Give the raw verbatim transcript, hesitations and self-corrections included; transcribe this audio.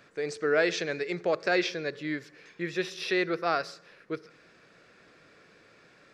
the inspiration and the impartation that you've you've just shared with us, with